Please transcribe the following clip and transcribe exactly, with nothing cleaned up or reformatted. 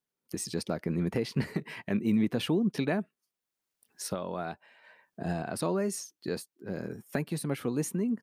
this is just like an invitation, an invitation til det. So uh, uh, as always, just uh, thank you so much for listening